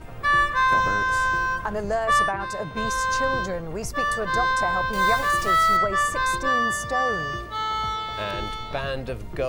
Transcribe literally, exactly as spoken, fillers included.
An alert about obese children. We speak to a doctor helping youngsters who weigh sixteen stone. And Band of Gold.